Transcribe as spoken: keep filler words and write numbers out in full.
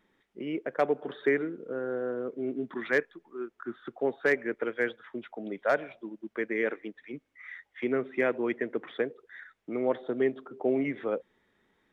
e acaba por ser uh, um, um projeto uh, que se consegue através de fundos comunitários, do, do P D R vinte vinte, financiado a oitenta por cento, num orçamento que com I V A